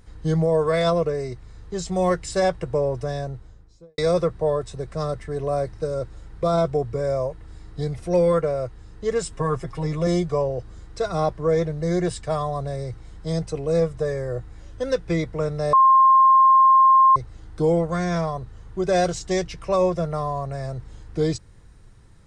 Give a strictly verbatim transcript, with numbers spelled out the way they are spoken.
immorality is more acceptable than, say, other parts of the country like the Bible Belt. In Florida, it is perfectly legal to operate a nudist colony and to live there. And the people in that go around without a stitch of clothing on, and they